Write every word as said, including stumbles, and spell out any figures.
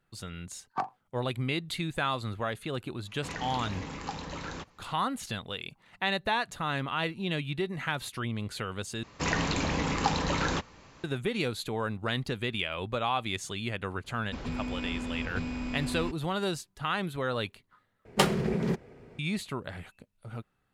thousands or like mid two thousands where I feel like it was just on constantly. And at that time, I, you know, you didn't have streaming services. To the video store and rent a video, but obviously you had to return it a couple of days later. And so it was one of those times where like you used to